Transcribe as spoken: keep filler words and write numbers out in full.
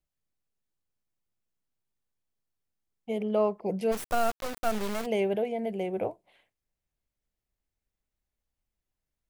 Qué loco. Yo estaba pensando en el Ebro y en el Ebro.